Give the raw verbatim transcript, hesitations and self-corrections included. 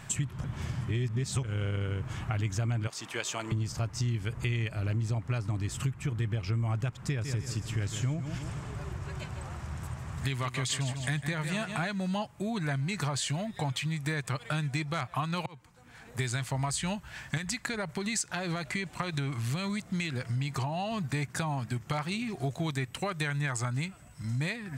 suite et euh, à l'examen de leur situation administrative et à la mise en place dans des structures d'hébergement adaptées à cette situation. L'évacuation intervient à un moment où la migration continue d'être un débat en Europe. Des informations indiquent que la police a évacué près de vingt-huit mille migrants des camps de Paris au cours des trois dernières années, mais